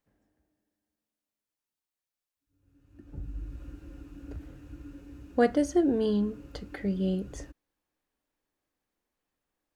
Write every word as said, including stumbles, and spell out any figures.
What does it mean to create?